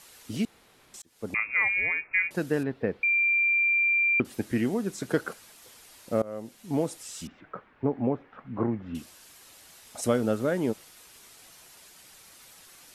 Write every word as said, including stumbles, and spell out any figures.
Собственно, переводится как э, мост сисек, ну, мост груди. Свое название